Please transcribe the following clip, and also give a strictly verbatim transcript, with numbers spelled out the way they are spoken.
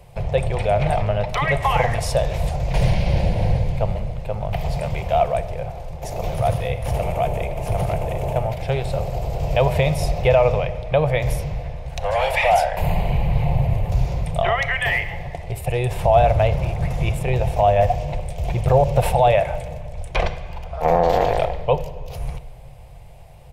Take your gun. I'm gonna keep it for myself. Come on, come on. There's gonna be a guy right here. He's coming right there. He's coming right there. He's coming right there. Come on, show yourself. No offense. Get out of the way. No offense. No offense. Oh. Throwing grenade. He threw fire, mate. He, he threw the fire. He brought the fire. Oh.